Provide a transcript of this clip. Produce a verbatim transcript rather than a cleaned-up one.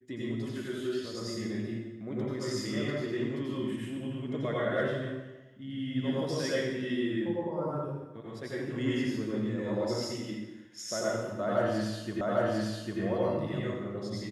Tem muitas pessoas que assim, né, tem muito conhecimento, tem muito estudo, muita bagagem e não consegue ter, não consegue ter êxito ali, né? Algo assim que sai da faculdade, às vezes demora um tempo para conseguir